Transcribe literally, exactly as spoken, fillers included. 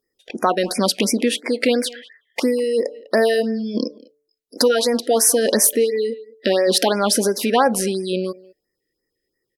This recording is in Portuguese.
está dentro dos nossos princípios que queremos que um, toda a gente possa aceder a estar nas nossas atividades e no